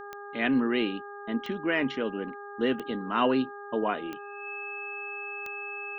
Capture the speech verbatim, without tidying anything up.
Anne Marie, and two grandchildren live in Maui, Hawaii.